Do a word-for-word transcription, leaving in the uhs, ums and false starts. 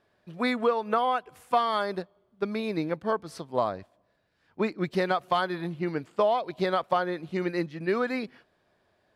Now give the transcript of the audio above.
we will not find the meaning and purpose of life. We, we cannot find it in human thought. We cannot find it in human ingenuity.